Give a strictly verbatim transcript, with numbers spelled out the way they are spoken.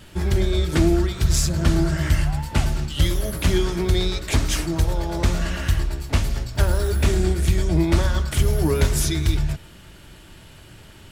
Give me the reason, you give me control. I give you my purity.